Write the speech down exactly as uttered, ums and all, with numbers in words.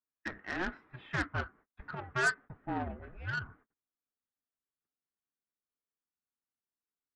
and ask the shepherd to come back the following year.